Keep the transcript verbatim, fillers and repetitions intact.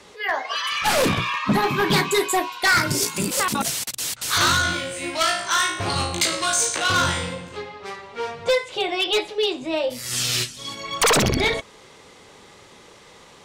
Don't forget to subscribe. Hi everyone, I'm Optimus Prime. Just kidding, it's me, Zay. This